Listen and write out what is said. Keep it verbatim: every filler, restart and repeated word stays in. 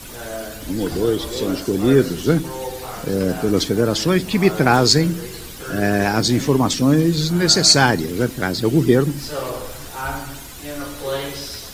um ou dois que são escolhidos, né, é, pelas federações, que me trazem é, as informações necessárias, né, trazem ao governo